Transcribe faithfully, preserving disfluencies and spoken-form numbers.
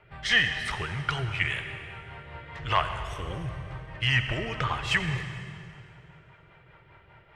志存高远，揽湖以博大兄。